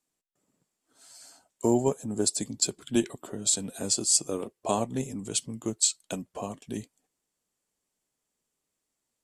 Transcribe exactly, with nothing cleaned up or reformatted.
Over-investing typically occurs in assets that are partly investment goods and partly